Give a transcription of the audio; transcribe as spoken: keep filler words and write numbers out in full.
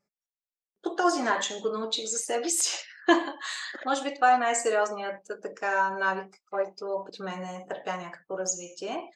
по този начин го научих за себе си. Може би това е най-сериозният така навик, който при мен е търпя някакво развитие.